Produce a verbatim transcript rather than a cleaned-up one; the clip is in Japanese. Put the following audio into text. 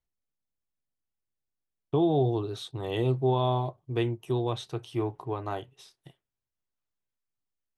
そうですね。英語は勉強はした記憶はないですね。